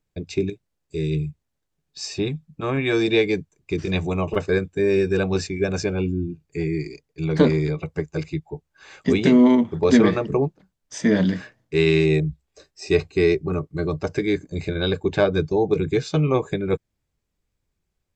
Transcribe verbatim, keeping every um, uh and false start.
en Chile. Eh, sí, no, yo diría que, que tienes buenos referentes de la música nacional eh, en lo Ta- que respecta al hip hop. Y Oye, tú, ¿te puedo hacer una dime, pregunta? sí, dale. Eh, si es que, bueno, me contaste que en general escuchabas de todo, pero ¿qué son los géneros